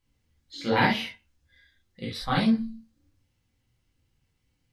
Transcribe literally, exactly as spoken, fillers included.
slash, it's fine.